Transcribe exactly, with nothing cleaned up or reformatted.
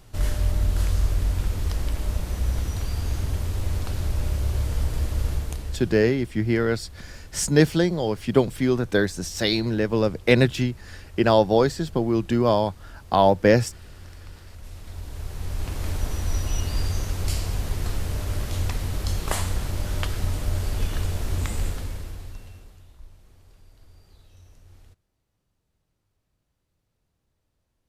Today, if you hear us sniffling or if you don't feel that there's the same level of energy in our voices, but we'll do our our best.